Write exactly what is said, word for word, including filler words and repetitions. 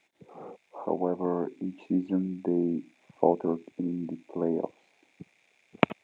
However, each season they faltered in the playoffs.